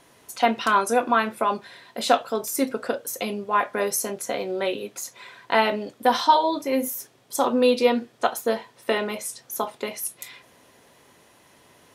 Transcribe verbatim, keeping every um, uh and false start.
It's ten pounds. I got mine from a shop called Supercuts in White Rose Centre in Leeds. Um, the hold is sort of medium, that's the firmest, softest.